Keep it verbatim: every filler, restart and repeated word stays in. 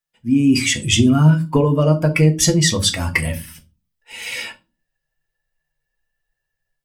V jejich žilách kolovala také přemyslovská krev.